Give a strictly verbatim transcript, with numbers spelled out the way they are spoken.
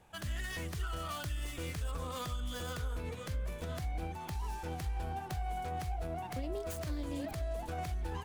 Remix